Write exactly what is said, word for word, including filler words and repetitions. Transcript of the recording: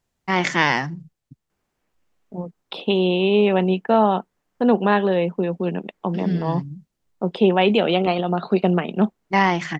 ได้ค่ะโอเควันนี้ก็สนุกมากเลยคุยกับคุณออมอืแอมเนาะมโอเคไว้เดี๋ยวยังไงเรามาคุยกันใหม่เนาะได้ค่ะ